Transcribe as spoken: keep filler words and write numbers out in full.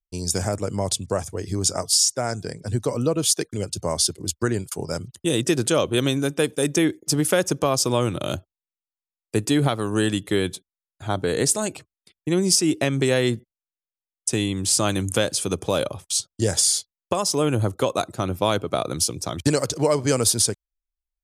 They had like Martin Brathwaite, who was outstanding and who got a lot of stick when he went to Barca, but was brilliant for them. Yeah, he did a job. I mean, they they do, to be fair to Barcelona, they do have a really good habit. It's like, you know, when you see N B A teams signing vets for the playoffs. Yes. Barcelona have got that kind of vibe about them sometimes. You know, well, I'll be honest and say,